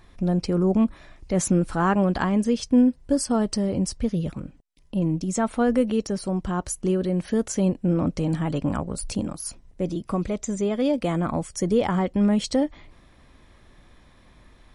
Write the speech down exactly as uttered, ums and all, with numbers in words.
einen Theologen, dessen Fragen und Einsichten bis heute inspirieren. In dieser Folge geht es um Papst Leo den vierzehnten und den heiligen Augustinus. Wer die komplette Serie gerne auf C D erhalten möchte,